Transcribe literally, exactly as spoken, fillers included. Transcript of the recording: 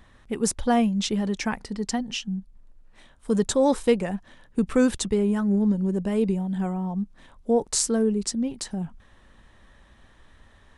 It was plain she had attracted attention, for the tall figure, who proved to be a young woman with a baby on her arm, walked slowly to meet her.